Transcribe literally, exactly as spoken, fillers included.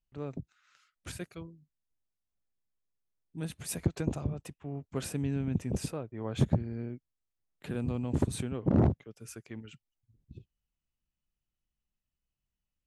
verdade. Por isso é que eu, mas por isso é que eu tentava, tipo, parecer minimamente interessado. Eu acho que, querendo ou não, funcionou. Que eu até saquei, mas